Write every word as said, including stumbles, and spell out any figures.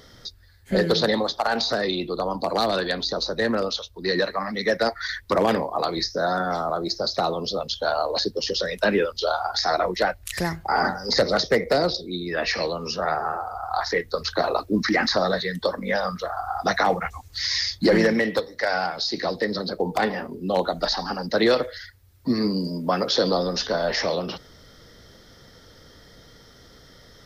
Eh, tots teníem l'esperança i tothom en parlava d'aviam si al setembre doncs, es podia allargar una miqueta, però bueno, a la vista, a la vista està doncs, doncs, que la situació sanitària doncs, s'ha agreujat en certs aspectes i d'això doncs, ha, ha fet doncs, que la confiança de la gent torni doncs, a decaure. No? I evidentment, tot i que sí que el temps ens acompanya, no el cap de setmana anterior, mmm, bueno, sembla doncs, que això... Doncs,